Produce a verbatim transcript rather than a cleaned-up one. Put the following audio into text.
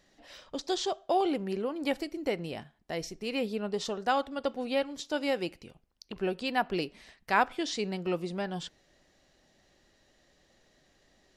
Ωστόσο, όλοι μιλούν για αυτή την ταινία. Τα εισιτήρια γίνονται sold out με το που βγαίνουν στο διαδίκτυο. Η πλοκή είναι απλή. Κάποιος είναι εγκλωβισμένος